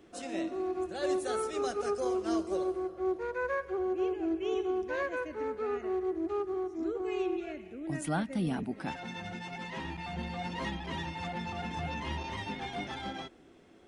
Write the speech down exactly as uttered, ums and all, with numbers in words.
Čine, zdravica svima tako naokolo. Vidim, vidim, dvadeset drugara. Sluga im je Dunav. Od Zlata jabuka.